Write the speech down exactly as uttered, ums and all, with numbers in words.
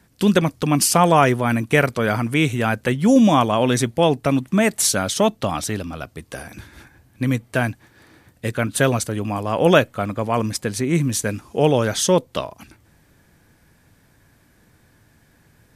Tuntemattoman salaivainen kertojahan vihjaa, että Jumala olisi polttanut metsää sotaa silmällä pitäen. Nimittäin eikä nyt sellaista Jumalaa olekaan, joka valmistelisi ihmisten oloja sotaan.